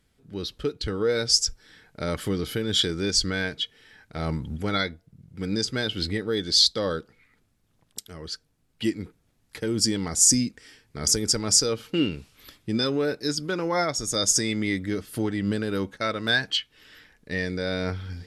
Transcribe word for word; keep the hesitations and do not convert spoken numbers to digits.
was put to rest uh, for the finish of this match. Um, when I when this match was getting ready to start, I was getting cozy in my seat, and I was thinking to myself, hmm, you know what? It's been a while since I've seen me a good forty minute Okada match. And uh,